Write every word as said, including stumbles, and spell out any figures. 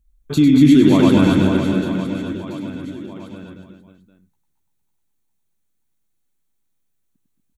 Do you usually watch then?